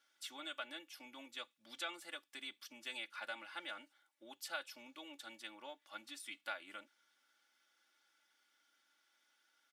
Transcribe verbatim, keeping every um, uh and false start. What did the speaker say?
지원을 받는 중동지역 무장 세력들이 분쟁에 가담을 하면 오 차 중동 전쟁으로 번질 수 있다. 이런